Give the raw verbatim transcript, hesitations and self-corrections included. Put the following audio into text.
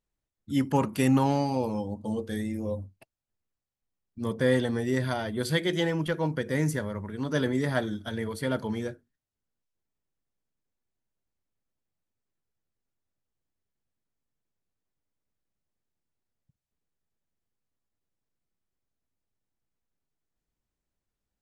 ¿Y por qué no, como te digo, no te le mides a... Yo sé que tiene mucha competencia, pero ¿por qué no te le mides al, al negocio de la comida?